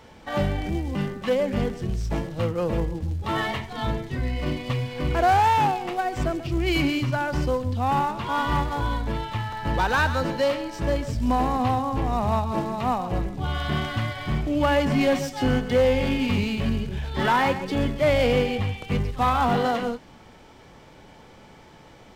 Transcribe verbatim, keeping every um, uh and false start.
Their heads in sorrow. Why some trees? Oh, why some trees are so tall, while others they stay small. Why is yesterday like today? It follows.